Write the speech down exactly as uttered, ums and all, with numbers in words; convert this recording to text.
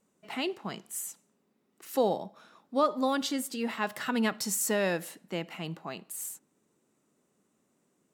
pain points. Four, what launches do you have coming up to serve their pain points?